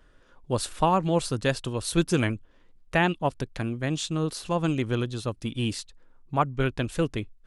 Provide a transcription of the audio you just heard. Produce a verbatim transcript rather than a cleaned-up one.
was far more suggestive of Switzerland than of the conventional slovenly villages of the East, mud-built and filthy.